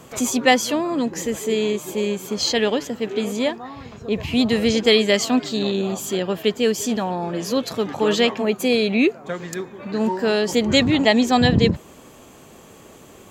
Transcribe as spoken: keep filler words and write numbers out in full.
Anticipation, donc c'est, c'est, c'est, c'est chaleureux, ça fait plaisir. Et puis de végétalisation qui s'est reflétée aussi dans les autres projets qui ont été élus. Donc euh, c'est le début de la mise en œuvre des